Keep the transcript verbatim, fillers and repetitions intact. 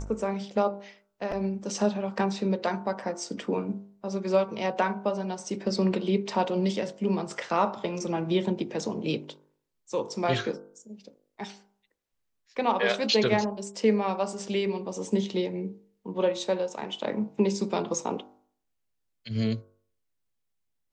kurz sagen, ich glaube, ähm, das hat halt auch ganz viel mit Dankbarkeit zu tun. Also wir sollten eher dankbar sein, dass die Person gelebt hat und nicht erst Blumen ans Grab bringen, sondern während die Person lebt. So zum Beispiel. Ja. Genau, aber ja, ich würde sehr gerne das Thema, was ist Leben und was ist nicht Leben und wo da die Schwelle ist, einsteigen. Finde ich super interessant. Mhm.